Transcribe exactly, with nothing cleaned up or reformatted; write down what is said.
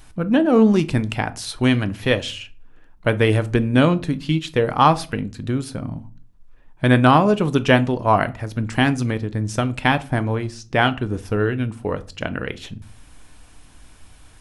But not only can cats swim and fish, but they have been known to teach their offspring to do so. And a knowledge of the gentle art has been transmitted in some cat families down to the third and fourth generation.